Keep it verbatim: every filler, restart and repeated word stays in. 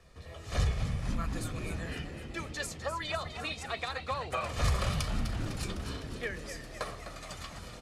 Not this one either. Dude, just hurry up, please. I gotta go. Here it is.